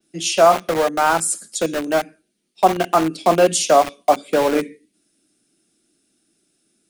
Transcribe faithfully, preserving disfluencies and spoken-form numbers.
seo a bhfuair measc tráthnóna chun an tionad seo a cheoladh.